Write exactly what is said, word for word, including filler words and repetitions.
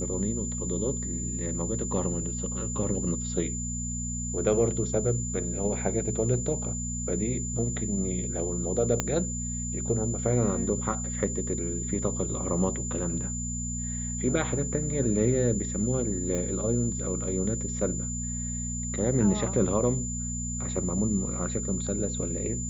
رنين وترددات للموجات الكهرومغناطيس- الكهرومغناطيسية. وده برضو سبب من اللي هو حاجة تتولد طاقة. فدي ممكن ي- لو الموضوع ده بجد يكون هم فعلا مم. عندهم حق في حتة ال... في طاقة الأهرامات والكلام ده. في بقى حاجات تانية اللي هي بيسموها ال- الأيونز أو الأيونات السالبة. الكلام اه إن شكل اه الهرم عشان معمول م- على شكل مثلث ولا إيه،